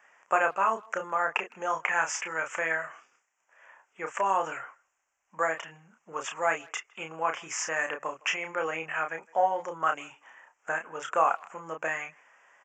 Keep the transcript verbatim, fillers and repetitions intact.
But about the Market Milcaster affair, your father, Breton, was right in what he said about Chamberlain having all the money that was got from the bank.